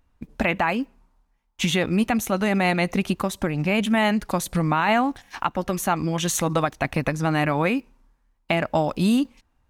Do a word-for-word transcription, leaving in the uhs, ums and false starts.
predaj. Čiže my tam sledujeme metriky cost per engagement, cost per mile a potom sa môže sledovať také tzv. R O I, R O I.